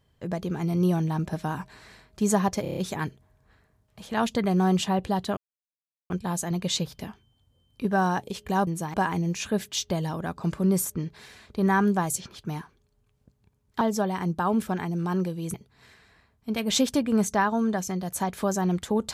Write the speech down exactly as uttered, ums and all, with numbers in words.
über dem eine Neonlampe war. Diese hatte ich an. Ich lauschte der neuen Schallplatte und las eine Geschichte. Über, ich glaube, über einen Schriftsteller oder Komponisten. Den Namen weiß ich nicht mehr. All soll er ein Baum von einem Mann gewesen sein. In der Geschichte ging es darum, dass in der Zeit vor seinem Tod